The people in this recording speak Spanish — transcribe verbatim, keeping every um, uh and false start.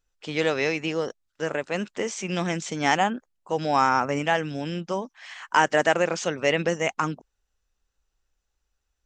que yo lo veo y digo, de repente, si nos enseñaran como a venir al mundo, a tratar de resolver en vez de